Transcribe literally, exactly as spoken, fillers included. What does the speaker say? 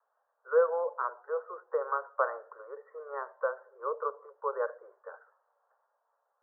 Luego amplió sus temas para incluir cineastas y otro tipo de artistas.